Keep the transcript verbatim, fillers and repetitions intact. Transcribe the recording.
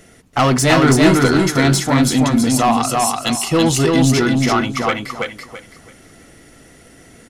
Alexander, Alexander Luthor transforms into Mazaz and kills the injured Johnny Quick.